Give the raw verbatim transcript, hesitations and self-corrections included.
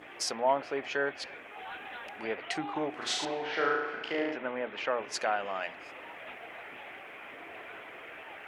some long sleeve shirts. We have a Too Cool for School shirt for kids, and then we have the Charlotte Skyline.